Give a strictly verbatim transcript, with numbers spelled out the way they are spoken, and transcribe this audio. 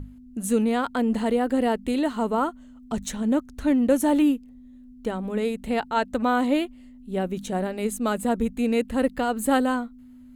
जुन्या अंधाऱ्या घरातील हवा अचानक थंड झाली, त्यामुळे इथे आत्मा आहे या विचारानेच माझा भीतीने थरकाप झाला.